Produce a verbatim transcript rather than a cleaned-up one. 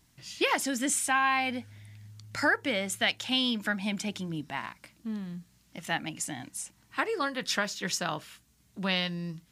Yeah, so it was this side purpose that came from him taking me back, mm. if that makes sense. How do you learn to trust yourself when